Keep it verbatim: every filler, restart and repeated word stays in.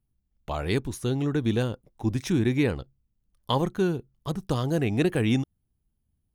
പഴയ പുസ്തകങ്ങളുടെ വില കുതിച്ചുയരുകയാണ്, അവർക്ക് അത് താങ്ങാൻ എങ്ങനെ കഴിയുന്നു?